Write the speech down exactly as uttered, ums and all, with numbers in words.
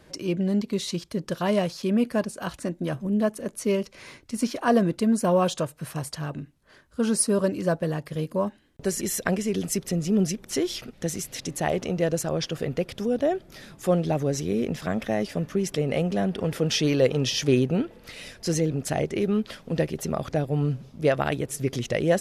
Ebenen die Geschichte dreier Chemiker des achtzehnten Jahrhunderts erzählt, die sich alle mit dem Sauerstoff befasst haben. Regisseurin Isabella Gregor. Das ist angesiedelt siebzehnhundertsiebenundsiebzig. Das ist die Zeit, in der der Sauerstoff entdeckt wurde. Von Lavoisier in Frankreich, von Priestley in England und von Scheele in Schweden. Zur selben Zeit eben. Und da geht es ihm auch darum, wer war jetzt wirklich der Erste.